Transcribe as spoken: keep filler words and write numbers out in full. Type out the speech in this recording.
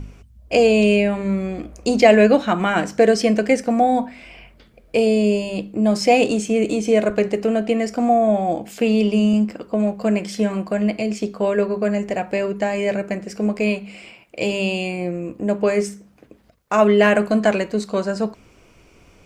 Em, y ya luego jamás, pero siento que es como, eh, no sé, y si, y si de repente tú no tienes como feeling, como conexión con el psicólogo, con el terapeuta, y de repente es como que em, no puedes hablar o contarle tus cosas o